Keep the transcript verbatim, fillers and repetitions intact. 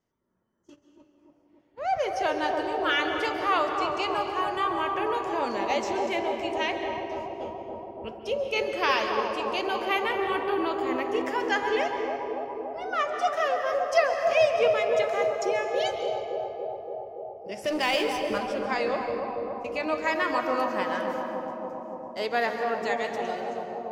না তুমি মাংস খাও, চিকেনও খাও না, মটনও খাও না। গাই শুনছেন ও কি খায়? ও চিকেন খায়, ও চিকেনও খায় না, মটনও খায় না। কি খাও তাহলে? আমি মাংস খাই। মাংস, এই যে মাংস খাচ্ছি আমি। দেখছেন গাইস, মাংস খায় ও, চিকেনও খায় না, মটনও খায় না। এইবার এখন ওর জায়গায় চলে